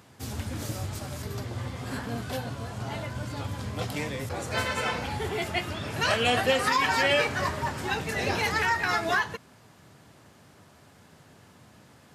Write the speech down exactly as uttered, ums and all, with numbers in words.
No quiere. En los de ceviche. Yo creí que